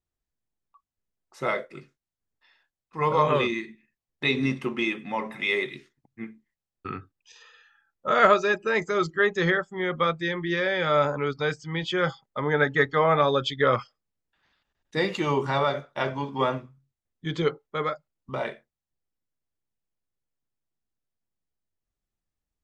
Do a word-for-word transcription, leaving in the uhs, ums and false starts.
Exactly. Probably uh, they need to be more creative. Mm-hmm. All right, Jose, thanks. That was great to hear from you about the N B A, uh, and it was nice to meet you. I'm going to get going. I'll let you go. Thank you. Have a, a good one. You too. Bye-bye. Bye.